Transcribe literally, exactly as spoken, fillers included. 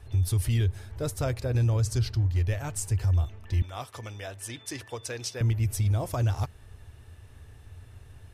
Zu viel. Das zeigt eine neueste Studie der Ärztekammer. Demnach kommen mehr als siebzig Prozent der Mediziner auf eine